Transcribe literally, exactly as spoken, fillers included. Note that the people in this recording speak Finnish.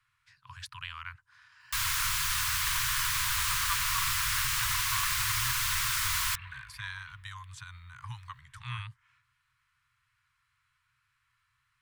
ohi studioiden. Se Beyoncén Homecoming Tour. Mm.